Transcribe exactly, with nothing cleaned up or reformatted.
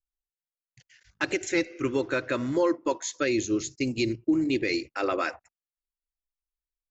Aquest fet provoca que molt pocs països tinguin un nivell elevat.